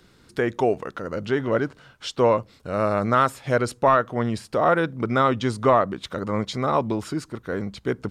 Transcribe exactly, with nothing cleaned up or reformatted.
takeover, когда Джей говорит, что uh, нас had a spark when you started, but now you're just garbage. Когда начинал, был с искоркой, но теперь ты